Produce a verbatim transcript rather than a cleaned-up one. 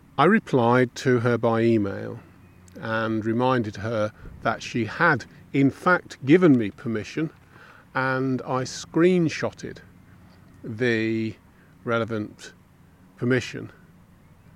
I replied to her by email and reminded her that she had in fact given me permission, and I screenshotted the relevant permission